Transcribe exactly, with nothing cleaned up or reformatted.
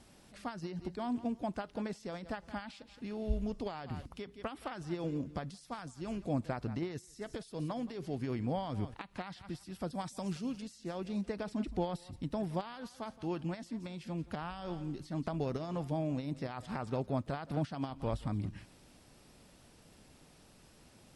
fazer, porque é um, um contrato comercial entre a Caixa e o mutuário. Porque para fazer um, para desfazer um contrato desse, se a pessoa não devolver o imóvel, a Caixa precisa fazer uma ação judicial de integração de posse. Então, vários fatores, não é simplesmente um carro, você não está morando, vão, entre aspas, rasgar o contrato, vão chamar a próxima família.